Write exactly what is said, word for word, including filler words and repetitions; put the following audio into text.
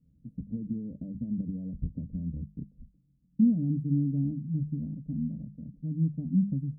hogy az emberi alapokat rendezzük. Mi jellemzi még a motivált embereket? Vagy mik, a, mik az